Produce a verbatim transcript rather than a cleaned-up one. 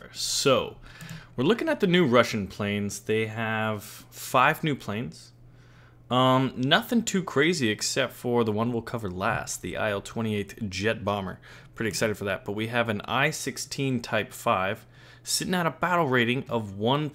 So we're looking at the new Russian planes. They have five new planes. Um, nothing too crazy except for the one we'll cover last, the I L twenty-eight jet bomber. Pretty excited for that. But we have an I sixteen Type five sitting at a battle rating of one